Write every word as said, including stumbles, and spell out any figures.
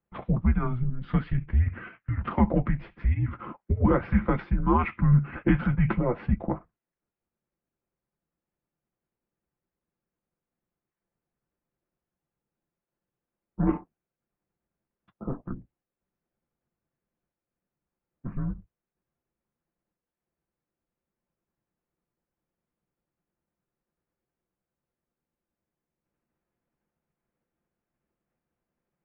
trouver dans une société ultra compétitive où assez facilement je peux être déclassé, quoi. Oui. Mhm.